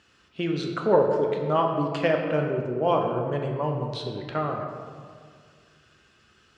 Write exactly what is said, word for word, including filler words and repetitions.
He was a cork that could not be kept under the water many moments at a time.